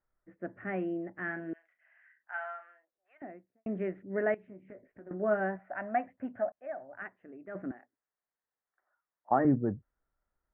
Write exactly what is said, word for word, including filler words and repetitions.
the pain and, um, you know, changes relationships for the worse and makes people ill, actually, doesn't it? I would